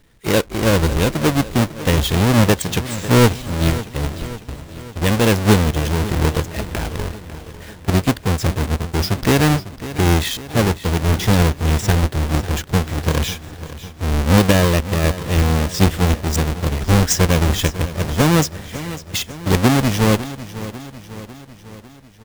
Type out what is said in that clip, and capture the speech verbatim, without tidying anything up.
elvezetett egyébként teljesen jó, mert egyszer csak fölhív egy, egy ember, ez Gömöri Zsolti volt az é ká-ból. Pedig itt koncerteznek a Kossuth téren, és hallotta, hogy én csinálok még számítógépes, komputeres modelleket, szimfonikus zenekari hangszereléseket, ez van az, és ugye Gömöri Zsolt